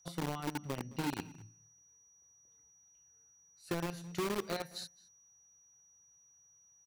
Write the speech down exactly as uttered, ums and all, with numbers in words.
one twenty. So it is two f